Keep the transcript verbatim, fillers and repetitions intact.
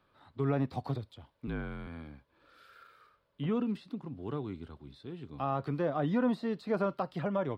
논란이 더 커졌죠. 네. 이여름 씨는 그럼 뭐라고 얘기를 하고 있어요 지금? 아 근데 아, 이여름 씨 측에서는 딱히 할 말이